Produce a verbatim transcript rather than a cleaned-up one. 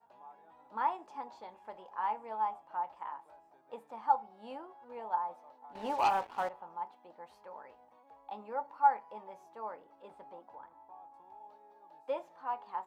My intention for the I Realize podcast is to help you realize you are a part of a much bigger story, and your part in this story is a big one. This podcast